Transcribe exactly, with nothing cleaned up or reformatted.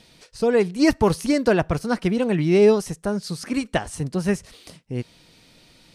Solo el diez por ciento de las personas que vieron el video se están suscritas. Entonces, eh,